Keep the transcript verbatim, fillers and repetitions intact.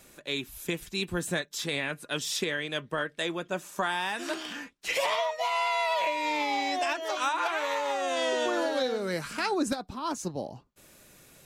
a fifty percent chance of sharing a birthday with a friend. Kenny! That's us! Wait, wait, wait, wait. How is that possible?